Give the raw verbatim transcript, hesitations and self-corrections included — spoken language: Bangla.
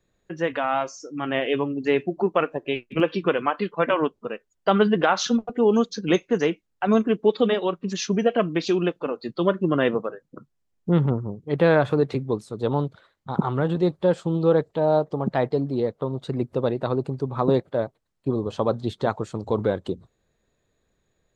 যে গাছ মানে এবং যে পুকুর পাড়ে থাকে এগুলো কি করে মাটির ক্ষয়টাও রোধ করে। তো আমরা যদি গাছ সম্পর্কে অনুচ্ছেদ লিখতে যাই, আমি মনে করি প্রথমে ওর কিছু সুবিধাটা বেশি উল্লেখ করা উচিত। তোমার কি মনে হয় এ ব্যাপারে? হম হম হম এটা আসলে ঠিক বলছো। যেমন আ- আমরা যদি একটা সুন্দর একটা তোমার টাইটেল দিয়ে একটা অনুচ্ছেদ লিখতে পারি, তাহলে কিন্তু ভালো একটা কি বলবো সবার দৃষ্টি আকর্ষণ করবে আর কি।